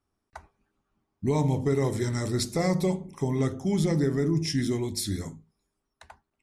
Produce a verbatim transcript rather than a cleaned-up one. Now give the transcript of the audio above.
L'uomo però viene arrestato con l'accusa di aver ucciso lo zio.